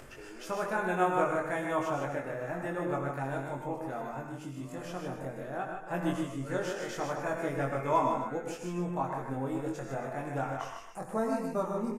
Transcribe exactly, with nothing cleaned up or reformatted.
شەڕەکان لە ناو گەڕەکانی ناو شارەکەدایە هەندێک لەو گەڕەکانە کۆنتڕۆڵ کراوە هەندێکی دیکە شەڕیان تێدایە هەندێکی دیکەش شەڕەکە تێدا بەردەوامە بۆ پشتین و پاکردنەوەی لە چەکدارەکانی داعش ئەتوانیت بەڕۆنی